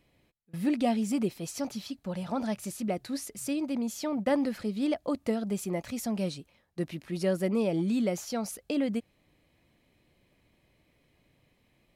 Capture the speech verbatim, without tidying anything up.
Vulgariser des faits scientifiques pour les rendre accessibles à tous, c'est une des missions d'Anne de Fréville, auteure, dessinatrice engagée. Depuis plusieurs années, elle lie la science et le dessin.